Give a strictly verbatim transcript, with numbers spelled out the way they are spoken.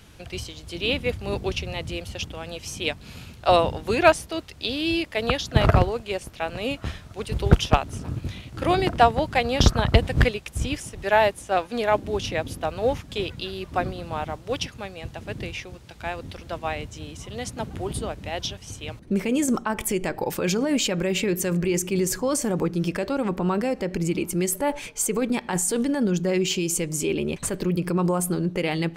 тысяч деревьев. Мы очень надеемся, что они все вырастут, и, конечно, экология страны будет улучшаться. Кроме того, конечно, это коллектив собирается в нерабочей обстановке, и помимо рабочих моментов, это еще вот такая вот трудовая деятельность на пользу, опять же, всем. Механизм акции таков. Желающие обращаются в Брестский лесхоз, работники которого помогают определить места, сегодня особенно нуждающиеся в зелени. Сотрудникам областной нотариальной